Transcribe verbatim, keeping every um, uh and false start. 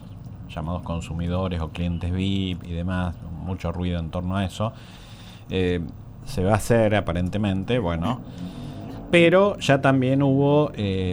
llamados consumidores o clientes V I P y demás, mucho ruido en torno a eso. Eh, se va a hacer aparentemente, bueno, pero ya también hubo... Eh,